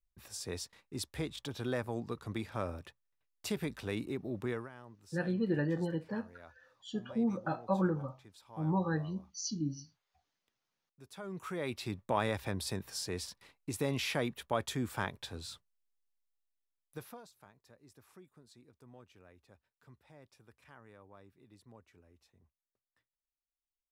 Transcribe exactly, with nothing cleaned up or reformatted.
is pitched at a level that can be heard. Typically, it will be around the L'arrivée de la dernière étape se trouve à Orlova, en Moravie-Silésie. The tone created by F M synthesis is then shaped by two factors. The first factor is the frequency of the modulator compared to the carrier wave it is modulating.